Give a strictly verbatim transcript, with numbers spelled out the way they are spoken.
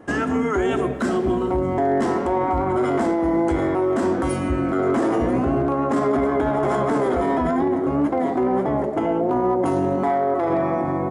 Never ever come along.